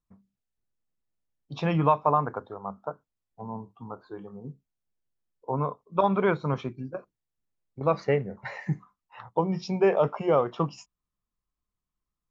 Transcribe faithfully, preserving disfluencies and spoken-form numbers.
İçine yulaf falan da katıyorum hatta. Onu unuttum bak söylemeyi. Onu donduruyorsun o şekilde. Yulaf sevmiyorum. Onun içinde akıyor. Çok